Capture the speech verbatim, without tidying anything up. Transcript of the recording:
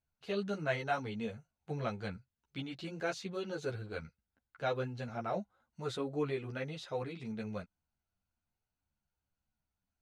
खेल दोन्नाय नामैनो बुंलांगोन बिनिथिं गासिबो नोजोर होगोन, गाबोन जोंहानाव मोसौ गलि लुनायनि सावरि लिंदोंमोन।